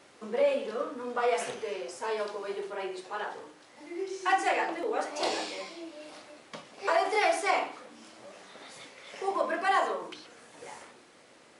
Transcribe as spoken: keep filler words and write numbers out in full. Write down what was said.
Sombreiro, non vai a ser que saia o cobello por aí disparado. Achégate, Hugo, achégate. A de tres, eh? Hugo, preparado?